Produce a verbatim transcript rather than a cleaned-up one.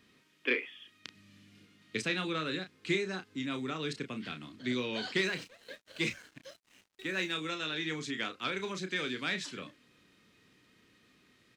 tres. Está inaugurada ya. Queda inaugurado este pantano. Digo, queda, queda, queda inaugurada la línea musical. A ver cómo se te oye, maestro.